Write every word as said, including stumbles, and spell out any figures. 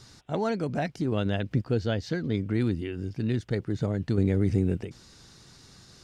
I want to go back to you on that because I certainly agree with you that the newspapers aren't doing everything that they